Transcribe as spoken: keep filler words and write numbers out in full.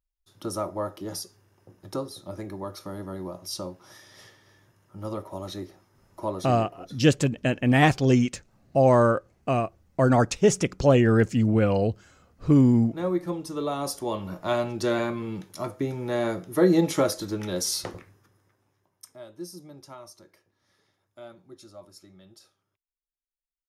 Does that work? Yes, it does. I think it works very, very well. So another quality, quality. Uh, just an, an athlete or uh, or an artistic player, if you will, who... Now we come to the last one, and um, I've been uh, very interested in this. Uh, this is Mintastic, um, which is obviously mint.